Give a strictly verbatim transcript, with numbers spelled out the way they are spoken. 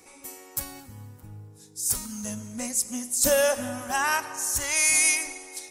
Something makes me turn around and see